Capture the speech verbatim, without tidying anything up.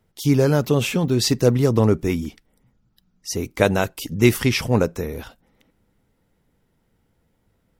qu'il a l'intention de s'établir dans le pays. Ces Kanaks défricheront la terre.